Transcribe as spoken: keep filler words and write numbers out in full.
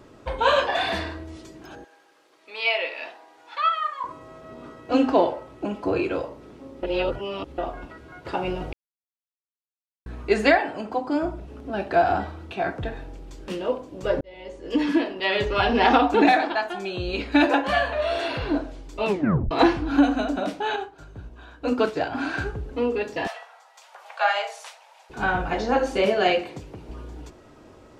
見える？うんこ、うんこ色。髪の毛。Is there an Unko-kun? Like a character? Nope, but there's there's one now. There, that's me. Unko-chan. Unko-chan. Guys, um, I just have to say, like,